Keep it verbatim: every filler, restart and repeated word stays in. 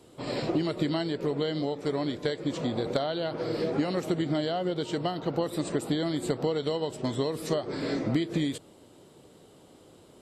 imati manje problema u okviru onih tehničkih detalja i ono što bih najavio da će Banka Poštanska štedionica pored ovog sponzorstva biti